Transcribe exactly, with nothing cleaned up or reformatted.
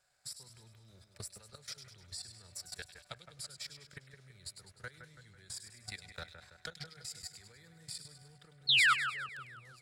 Пострадавших до восемнадцати. Об этом сообщила премьер-министр Украины Юлия Свириденко. Также российские военные сегодня утром нанесли удар по